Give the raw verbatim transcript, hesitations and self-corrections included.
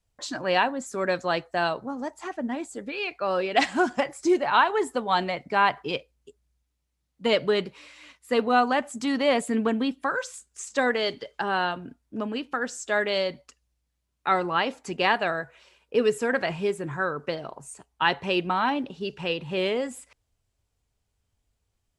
Fortunately, I was sort of like the, well, let's have a nicer vehicle, you know, let's do that. I was the one that got it, that would say, well, let's do this. And when we first started, um, when we first started our life together, it was sort of a his and her bills. I paid mine, he paid his.